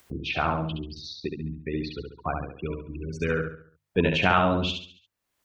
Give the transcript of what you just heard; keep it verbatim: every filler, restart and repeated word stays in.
the challenges that you face with the climate feel for you? Has there been a challenge